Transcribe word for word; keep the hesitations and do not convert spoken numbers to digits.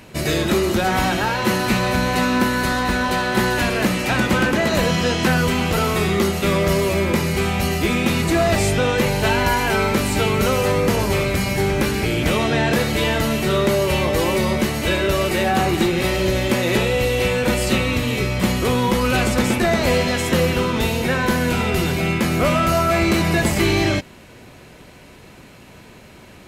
De lugar, amanece tan pronto y yo estoy tan solo y no me arrepiento de lo de ayer. Sí, uh, las estrellas se iluminan, hoy te sirvo.